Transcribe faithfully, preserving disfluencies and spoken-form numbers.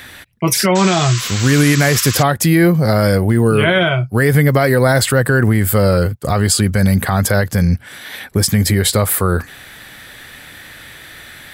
What's going on? Really nice to talk to you. Uh, we were yeah. raving about your last record. We've uh, obviously been in contact and listening to your stuff for